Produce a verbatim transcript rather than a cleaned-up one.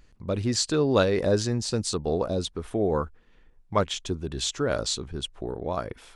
but he still lay as insensible as before, much to the distress of his poor wife.